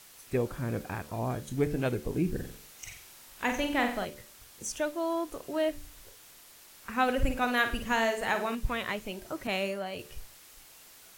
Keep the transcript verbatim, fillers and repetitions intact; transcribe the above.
still kind of at odds with another believer? I think I've like struggled with how to think on that, because at one point I think, okay, like